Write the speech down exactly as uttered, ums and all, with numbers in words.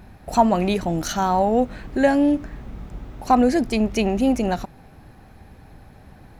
ความหวังดีของเขาเรื่องความรู้สึกจริงๆที่จริงๆแล้ว